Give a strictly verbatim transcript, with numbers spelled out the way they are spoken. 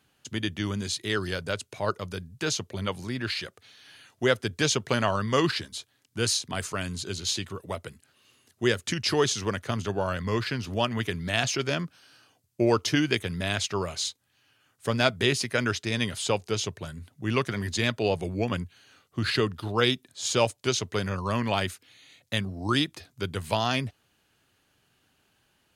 me to do in this area. That's part of the discipline of leadership. We have to discipline our emotions. This, my friends, is a secret weapon. We have two choices when it comes to our emotions. One, we can master them, or two, they can master us. From that basic understanding of self-discipline, we look at an example of a woman who showed great self-discipline in her own life and reaped the divine